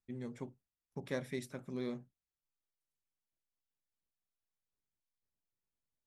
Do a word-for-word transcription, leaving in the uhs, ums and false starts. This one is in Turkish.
Bilmiyorum, çok poker face takılıyor.